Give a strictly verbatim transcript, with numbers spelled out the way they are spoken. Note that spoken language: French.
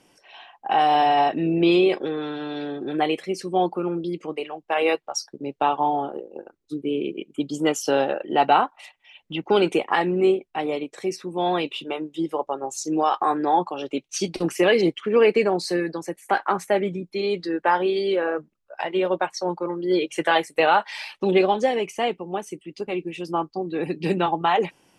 Euh, mais on, on allait très souvent en Colombie pour des longues périodes parce que mes parents euh, ont des, des business euh, là-bas. Du coup, on était amenés à y aller très souvent et puis même vivre pendant six mois, un an quand j'étais petite. Donc, c'est vrai que j'ai toujours été dans ce, dans cette instabilité de Paris, euh, aller repartir en Colombie, et cetera, et cetera. Donc, j'ai grandi avec ça et pour moi, c'est plutôt quelque chose d'un temps de, de normal.